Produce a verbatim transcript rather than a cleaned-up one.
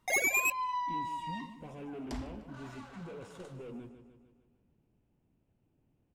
Il suit parallèlement des études à la Sorbonne.